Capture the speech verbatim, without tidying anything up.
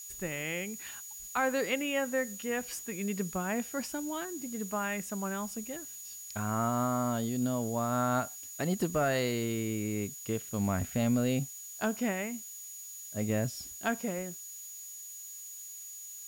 Thing. Are there any other gifts that you need to buy for someone? Do you need to buy someone else a gift? Ah, you know what? I need to buy a gift for my family. Okay. I guess. Okay.